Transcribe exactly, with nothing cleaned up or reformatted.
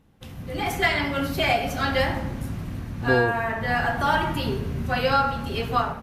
The next slide I'm going to share is on the uh, the authority for your B T A form.